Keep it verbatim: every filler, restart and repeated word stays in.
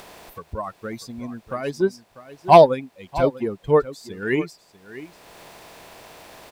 For Brock Racing Enterprises, hauling a Tokyo Torque Series.